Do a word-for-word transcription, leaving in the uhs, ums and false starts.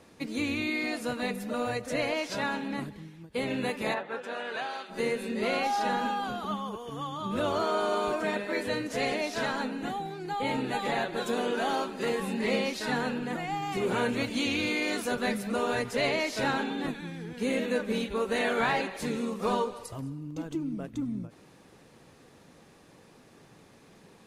Years of exploitation in the capital of this nation. No representation in the capital of this nation. Two hundred years of exploitation. Give the people their right to vote.